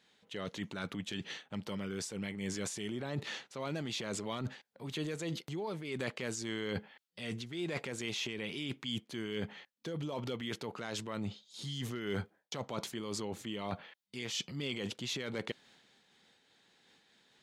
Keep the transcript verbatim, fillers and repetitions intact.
a triplát, úgyhogy nem tudom, először megnézi a szélirányt, szóval nem is ez van, úgyhogy ez egy jól védekező, egy védekezésére építő, több labdabirtoklásban hívő csapatfilozófia, és még egy kis érdekes